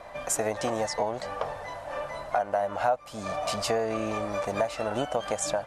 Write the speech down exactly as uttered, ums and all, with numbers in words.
seventeen years old, and I'm happy to join the National Youth Orchestra